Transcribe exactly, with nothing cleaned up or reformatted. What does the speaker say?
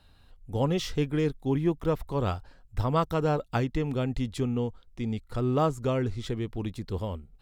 Ganesh হেগড়ের choreograph করা ধামাকাদার item গানটির জন্য তিনি 'খাল্লাস গার্ল' হিসাবে পরিচিত হন।